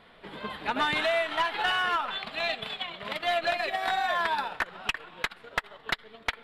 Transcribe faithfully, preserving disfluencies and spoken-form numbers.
Come on, Elaine, last round.